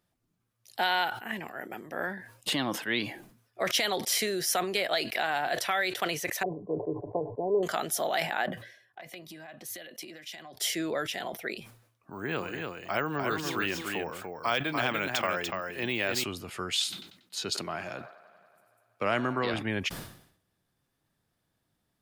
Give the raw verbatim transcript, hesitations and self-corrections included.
Uh, I don't remember. Channel three. Or Channel two, some game, like uh, Atari twenty-six hundred, which was the first gaming console I had. I think you had to set it to either Channel two or Channel three. Really? Really? I remember, I remember three, and, three four. and four. I didn't, I have, didn't an have an Atari. N E S was the first system I had. But I remember always yeah. being a...